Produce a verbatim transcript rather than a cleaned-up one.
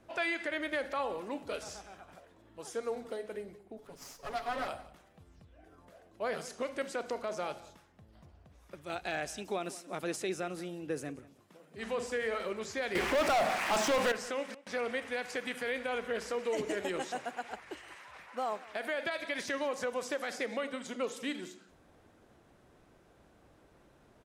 Volta aí, creme dental, Lucas. Você nunca entra em cucas. Olha, olha. Olha, quanto tempo vocês estão casados? É, cinco anos. Vai fazer seis anos em dezembro. E você, Luciane, conta a sua versão, que geralmente deve ser diferente da versão do Denilson. Bom. É verdade que ele chegou e disse, você vai ser mãe dos meus filhos?